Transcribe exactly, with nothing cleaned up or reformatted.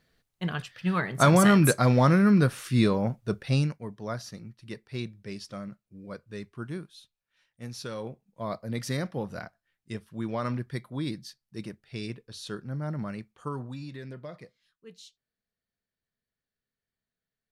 an entrepreneur. In some I want sense. him to, I wanted him to feel the pain or blessing to get paid based on what they produce. And so uh, an example of that, if we want them to pick weeds, they get paid a certain amount of money per weed in their bucket. Which